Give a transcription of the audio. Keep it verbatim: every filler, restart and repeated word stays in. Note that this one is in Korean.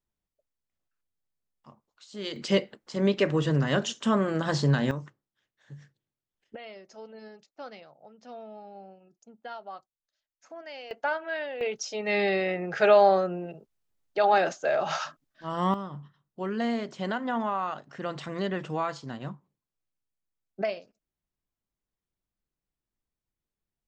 아, 혹시 재, 재밌게 보셨나요? 추천하시나요? 네, 저는 추천해요. 엄청 진짜 막 손에 땀을 쥐는 그런 영화였어요. 아, 원래 재난 영화 그런 장르를 좋아하시나요? 네.